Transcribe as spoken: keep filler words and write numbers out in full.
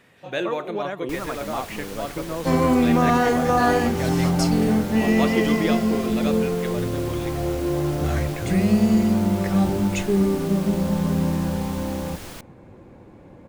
Bell bottom आपको कैसे लगा आप शेक मार्क और बाकी जो भी आपको लगा फिल्म के बारे में बोल लीजिए।